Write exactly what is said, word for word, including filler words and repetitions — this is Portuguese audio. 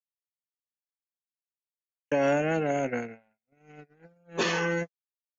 Tararara.